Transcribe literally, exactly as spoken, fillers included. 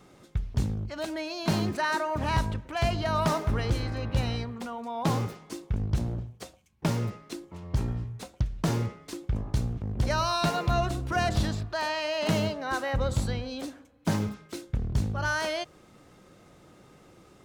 If it means I don't have to play your crazy games no more. You're the most precious thing I've ever seen, but I ain't